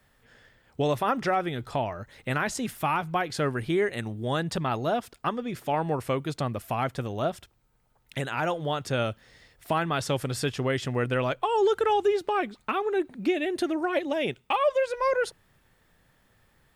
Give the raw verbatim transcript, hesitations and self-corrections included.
Well, if I'm driving a car and I see five bikes over here and one to my left, I'm going to be far more focused on the five to the left. And I don't want to find myself in a situation where they're like, oh, look at all these bikes. I want to get into the right lane. Oh, there's a motorcycle.